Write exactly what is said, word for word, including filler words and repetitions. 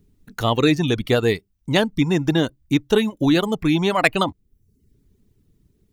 കവറേജും ലഭിക്കാതെ ഞാൻ പിന്നെന്തിന് ഇത്രയും ഉയർന്ന പ്രീമിയം അടയ്ക്കണം?